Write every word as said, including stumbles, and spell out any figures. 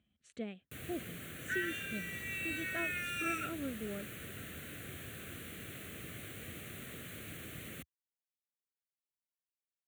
Stay. Hold him. Seize him. He is about to spring overboard.